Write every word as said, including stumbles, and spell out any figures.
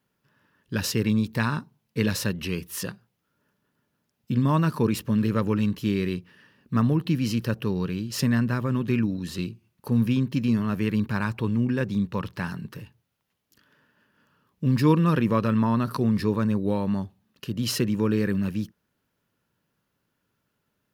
la serenità e la saggezza. Il monaco rispondeva volentieri, ma molti visitatori se ne andavano delusi, convinti di non aver imparato nulla di importante. Un giorno arrivò dal monaco un giovane uomo che disse di volere una vita